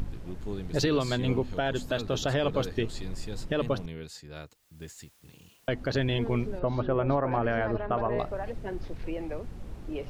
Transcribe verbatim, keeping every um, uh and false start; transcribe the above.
Ja silloin me niin kuin päädyttäisiin tuossa helposti, helposti vaikka se niin kuin tuommoisella normaaliajatustavalla.